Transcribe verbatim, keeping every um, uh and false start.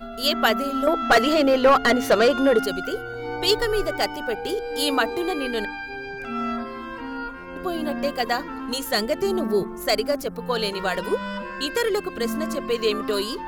ఏ పదేళ్ళో పదిహేనేళ్ళో అని సమయజ్ఞుడు చెబితే పీకమీద కత్తిపెట్టి ఈ మట్టున నిన్ను పోయినట్టే కదా. నీ సంగతే నువ్వు సరిగా చెప్పుకోలేనివాడవు, ఇతరులకు ప్రశ్న చెప్పేదేమిటోయి?